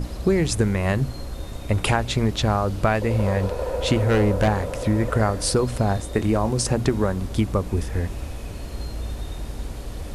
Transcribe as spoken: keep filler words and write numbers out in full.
"Where's the man?" And catching the child by the hand, she hurried back through the crowd so fast that he almost had to run to keep up with her.